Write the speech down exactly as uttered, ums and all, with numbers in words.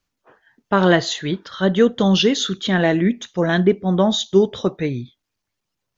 Par la suite, Radio Tanger soutient la lutte pour l'indépendance d'autres pays.